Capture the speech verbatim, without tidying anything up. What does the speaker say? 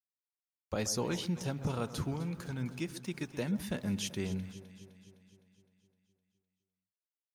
Bei solchen Temperaturen können giftige Dämpfe entstehen.